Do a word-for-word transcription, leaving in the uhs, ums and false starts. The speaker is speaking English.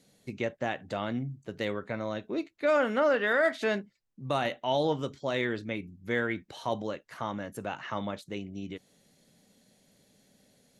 to get that done, that they were kind of like, we could go in another direction. But all of the players made very public comments about how much they needed